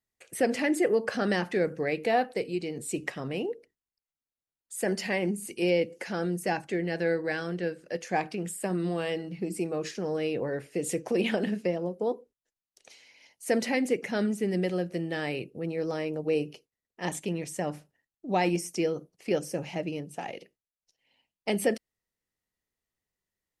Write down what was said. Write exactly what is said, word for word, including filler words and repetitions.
Sometimes it will come after a breakup that you didn't see coming. Sometimes it comes after another round of attracting someone who's emotionally or physically unavailable. Sometimes it comes in the middle of the night when you're lying awake, asking yourself why you still feel so heavy inside. And sometimes